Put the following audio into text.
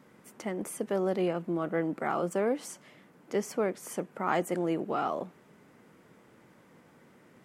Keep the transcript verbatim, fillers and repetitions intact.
extensibility of modern browsers, this works surprisingly well.